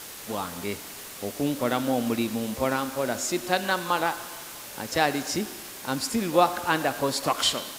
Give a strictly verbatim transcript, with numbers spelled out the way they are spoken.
bwange okunkolamu omulimu mpola mpola sitanamala akyali ki I'm still work under construction